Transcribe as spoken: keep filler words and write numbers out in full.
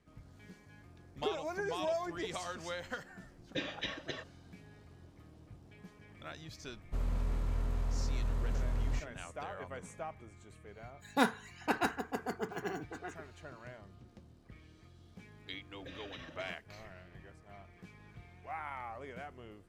Model, Model three hardware. They're not used to seeing a retribution out stop? there. If I the... stop, does it just fade out? I'm trying to turn around. Ain't no going back. All right, I guess not. Wow, look at that move.